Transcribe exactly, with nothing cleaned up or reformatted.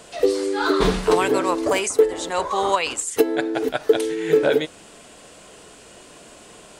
I want to go to a place where there's no boys. That means